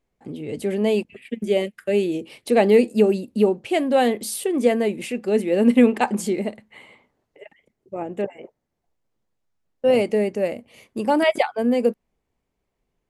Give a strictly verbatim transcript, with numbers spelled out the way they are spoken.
感觉，就是那一个瞬间可以，就感觉有一有片段瞬间的与世隔绝的那种感觉。对对对对，你刚才讲的那个。